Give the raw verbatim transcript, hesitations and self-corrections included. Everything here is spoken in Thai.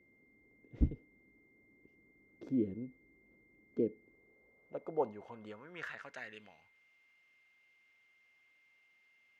เขียนเจ็บแล้วก็บ่นอยู่คนเดียวไม่มีใครเข้าใจเลยหมอ